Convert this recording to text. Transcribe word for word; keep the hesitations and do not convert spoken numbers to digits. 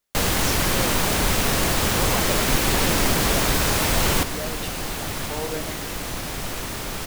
Jóvenes